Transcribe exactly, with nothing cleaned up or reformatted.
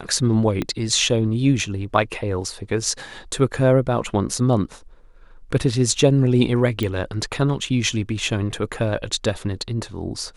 Maximum weight is shown usually by Kale's figures to occur about once a month, but it is generally irregular and cannot usually be shown to occur at definite intervals.